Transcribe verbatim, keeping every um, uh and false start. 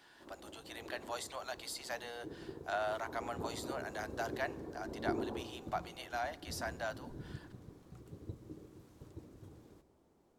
Pak Tuju kirimkan voice note lah, Kes ada uh, rakaman voice note anda hantarkan, uh, tidak melebihi empat minit lah eh, kisah anda tu.